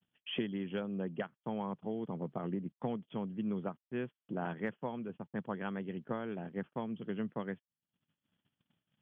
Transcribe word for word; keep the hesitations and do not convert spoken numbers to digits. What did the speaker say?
chez les jeunes garçons, entre autres. On va parler des conditions de vie de nos artistes, la réforme de certains programmes agricoles, la réforme du régime forestier.